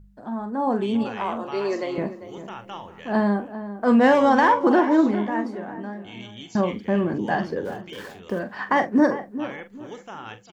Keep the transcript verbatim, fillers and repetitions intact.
哦，那我离你哦，我离你有点远。嗯嗯呃，没有没有，南安普顿很有名的大学，那很有很有名的大学的。对，哎，那